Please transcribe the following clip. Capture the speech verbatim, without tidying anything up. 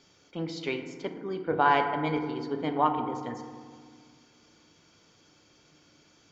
Pink streets typically provide amenities within walking distance.